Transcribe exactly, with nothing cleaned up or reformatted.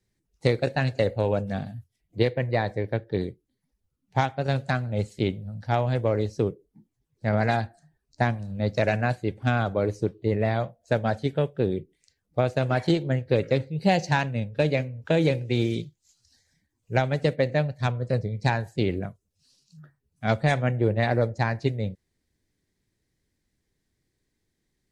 เธอก็ตั้งใจภาวนาเดี๋ยวปัญญาเธอก็เกิดพระก็ต้องตั้งในศีลของเขาให้บริสุทธิ์ใช่ไหมล่ะตั้งในจรณะสิบห้าบริสุทธิ์ดีแล้วสมาธิก็เกิดพอสมาธิมันเกิดจะแค่ฌานหนึ่งก็ยังก็ยังดีเราไม่จะเป็นต้องทำไปจนถึงฌานสี่หรอกเอาแค่มันอยู่ในอารมณ์ฌานชิ้นหนึ่ง